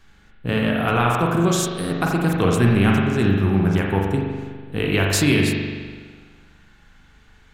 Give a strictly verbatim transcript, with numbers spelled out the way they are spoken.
Ε, αλλά αυτό ακριβώς ε, πάθει και αυτός. Δεν είναι οι άνθρωποι, δεν λειτουργούν με διακόπτη. Ε, οι αξίες